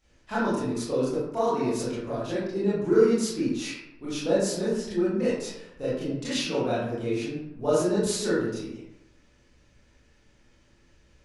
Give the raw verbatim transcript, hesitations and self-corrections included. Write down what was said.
Hamilton exposed the folly of such a project in a brilliant speech, which led Smith to admit that conditional ratification was an absurdity.